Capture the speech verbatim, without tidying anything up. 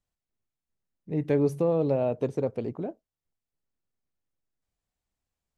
¿Y te gustó la tercera película?